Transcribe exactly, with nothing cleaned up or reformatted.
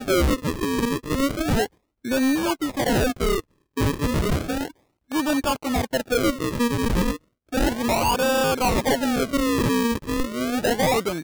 le mio differente diventato una perché per mare la voglia di vedere